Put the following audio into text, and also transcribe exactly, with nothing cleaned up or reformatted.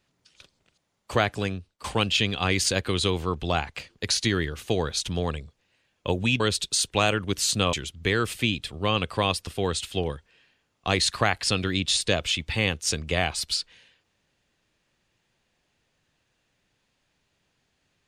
Crackling, crunching ice echoes over black. Exterior, forest, morning. A weed forest splattered with snow. Bare feet run across the forest floor. Ice cracks under each step. She pants and gasps.